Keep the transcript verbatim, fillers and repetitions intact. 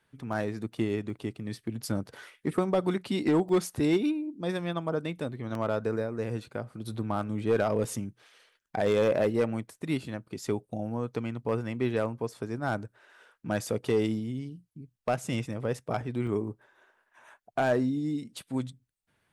muito mais do que, do que aqui no Espírito Santo. E foi um bagulho que eu gostei, mas a minha namorada nem tanto, porque minha namorada ela é alérgica a frutos do mar no geral, assim. Aí é, aí é muito triste, né? Porque se eu como, eu também não posso nem beijar ela, não posso fazer nada. Mas só que aí, paciência, né? Faz parte do jogo. Aí, tipo,